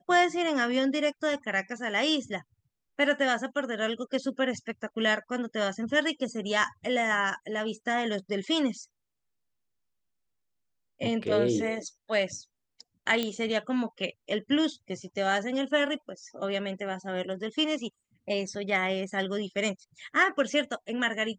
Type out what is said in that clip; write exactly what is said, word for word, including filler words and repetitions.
puedes ir en avión directo de Caracas a la isla, pero te vas a perder algo que es súper espectacular cuando te vas en ferry, que sería la, la vista de los delfines. Ok, Entonces, pues ahí sería como que el plus, que si te vas en el ferry, pues obviamente vas a ver los delfines y eso ya es algo diferente. Ah, por cierto, en Margarita